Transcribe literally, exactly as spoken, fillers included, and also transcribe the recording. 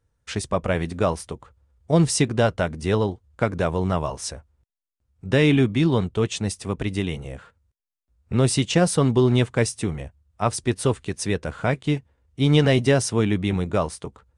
шесть поправить галстук. Он всегда так делал, когда волновался. Да и любил он точность в определениях. Но сейчас он был не в костюме, а в спецовке цвета хаки, и, не найдя свой любимый галстук,